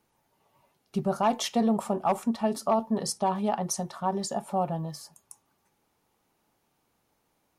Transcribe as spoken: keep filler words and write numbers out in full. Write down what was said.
Die Bereitstellung von Aufenthaltsorten ist daher ein zentrales Erfordernis.